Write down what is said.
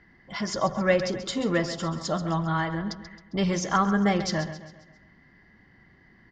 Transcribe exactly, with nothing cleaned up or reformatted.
has operated two restaurants on Long Island near his alma mater.